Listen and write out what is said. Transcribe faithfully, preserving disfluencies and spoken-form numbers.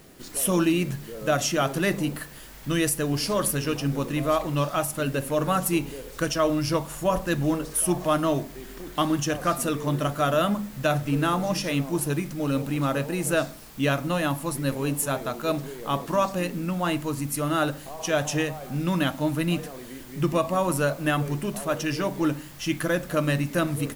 solid, dar și atletic. Nu este ușor să joci împotriva unor astfel de formații, căci au un joc foarte bun sub panou. Am încercat să-l contracarăm, dar Dinamo și-a impus ritmul în prima repriză, iar noi am fost nevoiți să atacăm aproape numai pozițional, ceea ce nu ne-a convenit. După pauză ne-am putut face jocul și cred că merităm victoria.